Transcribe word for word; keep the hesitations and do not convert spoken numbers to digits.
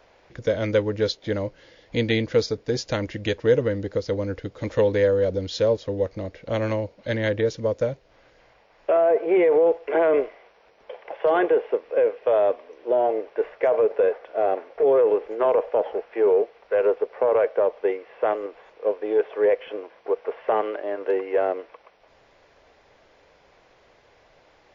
and they were just, you know, in the interest at this time to get rid of him because they wanted to control the area themselves or whatnot. I don't know. Any ideas about that? Uh, yeah, well, um, scientists have, have uh, long discovered that um, oil is not a fossil fuel. That is a product of the sun's, of the Earth's reaction with the sun and the um,